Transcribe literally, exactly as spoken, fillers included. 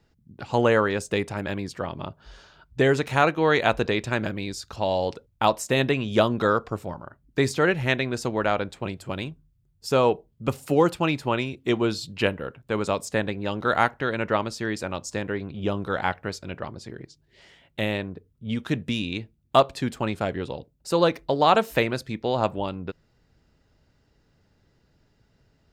hilarious Daytime Emmys drama. There's a category at the Daytime Emmys called Outstanding Younger Performer. They started handing this award out in twenty twenty. So before twenty twenty, it was gendered. There was Outstanding Younger Actor in a Drama Series and Outstanding Younger Actress in a Drama Series. And you could be up to twenty-five years old. So like a lot of famous people have won